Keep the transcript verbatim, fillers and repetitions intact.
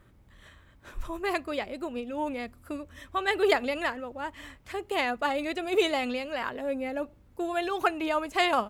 พ่อแม่กูอยากให้กูมีลูกไงคือพ่อแม่กูอยากเลี้ยงหลานบอกว่าถ้าแก่ไปก็จะไม่มีแรงเลี้ยงหลานแล้วอย่างเงี้ยแล้วกูเป็นลูกคนเดียวไม่ใช่หรอ